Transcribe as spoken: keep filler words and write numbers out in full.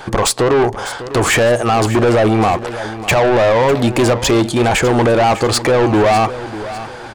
prostoru. To vše nás bude zajímat. Čau Leo, díky za přijetí našeho moderátorského dua.